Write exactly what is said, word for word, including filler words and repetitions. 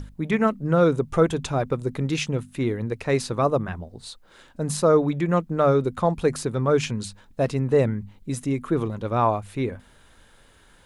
We do not know the prototype of the condition of fear in the case of other mammals, and so we do not know the complex of emotions that in them is the equivalent of our fear.